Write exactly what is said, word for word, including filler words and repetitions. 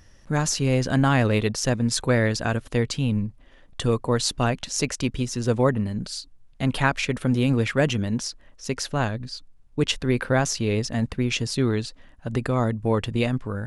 Rassiers annihilated seven squares out of thirteen, took or spiked sixty pieces of ordnance, and captured from the English regiments six flags, which three cuirassiers and three chasseurs of the guard bore to the emperor.